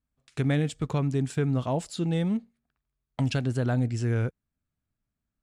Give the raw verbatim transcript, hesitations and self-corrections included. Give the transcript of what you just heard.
gemanagt bekommen, den Film noch aufzunehmen. Und ich hatte sehr lange diese